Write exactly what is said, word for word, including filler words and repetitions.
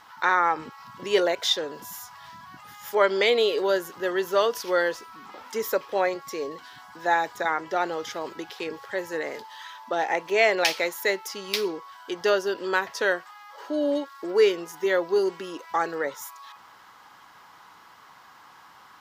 um, the elections. For many, it was the results were disappointing that um, Donald Trump became president. But again, like I said to you, it doesn't matter who wins, there will be unrest.